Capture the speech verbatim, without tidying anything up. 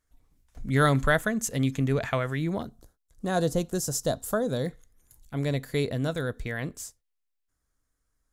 your own preference, and you can do it however you want. Now to take this a step further, I'm going to create another appearance.